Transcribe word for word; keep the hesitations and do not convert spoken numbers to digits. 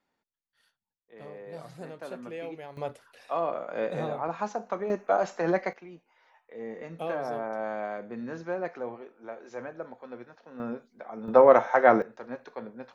اه لا، آه، اصل انا انت لما بشكل يومي بتيجي عامة. اه آه، آه، اه على حسب طبيعة بقى استهلاكك ليه. آه، انت اه بالظبط. بالنسبة لك لو لو زمان لما كنا بندخل ندور على حاجة على الانترنت كنا بندخل